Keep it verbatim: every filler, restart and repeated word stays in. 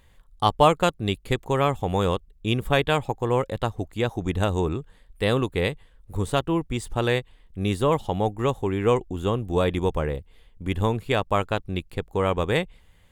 Uppercut নিক্ষেপ কৰাৰ সময়ত ইন-ফাইটাৰসকলৰ এটা সুকীয়া সুবিধা হ'ল তেওঁলোকে ঘোচাটোৰ পিছফালে নিজৰ সমগ্ৰ শৰীৰৰ ওজন বোৱাই দিব পাৰে, বিধ্বংসী আপাৰকাট নিক্ষেপ কৰাৰ বাবে।